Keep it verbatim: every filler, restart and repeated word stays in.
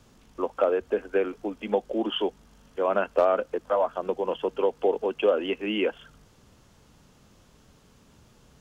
los cadetes del último curso que van a estar eh, trabajando con nosotros por ocho a diez días.